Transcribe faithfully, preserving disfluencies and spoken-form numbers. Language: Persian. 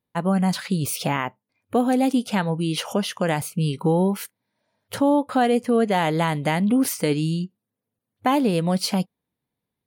زبانش خیس کرد. با حالتی کم و بیش خشک و رسمی گفت تو کارتو در لندن دوست داری؟ بله متشکرم.